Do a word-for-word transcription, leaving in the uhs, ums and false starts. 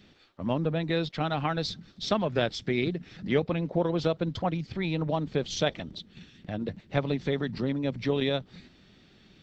Ramon Dominguez trying to harness some of that speed. The opening quarter was up in twenty-three and one-fifth seconds. And heavily favored Dreaming of Julia